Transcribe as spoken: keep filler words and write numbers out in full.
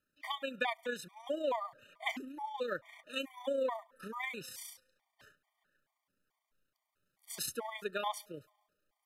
coming back, there's more and more and more grace. It's the story of the gospel.